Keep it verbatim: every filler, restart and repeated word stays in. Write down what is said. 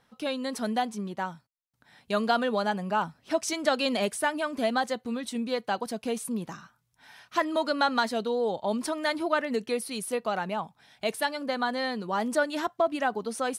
적혀있는 전단지입니다. 영감을 원하는가 혁신적인 액상형 대마 제품을 준비했다고 적혀 있습니다. 한 모금만 마셔도 엄청난 효과를 느낄 수 있을 거라며 액상형 대마는 완전히 합법이라고도 써 있습니다.